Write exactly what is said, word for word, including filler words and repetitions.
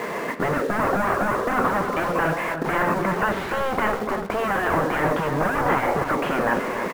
Men Urgroßeltern werden für verschiedenste Tiere und deren Gewohnheiten zu kennen.